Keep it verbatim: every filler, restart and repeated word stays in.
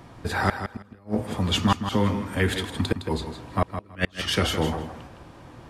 Het huidige model van de smartphone heeft ontwikkeld, maar meest succesvol.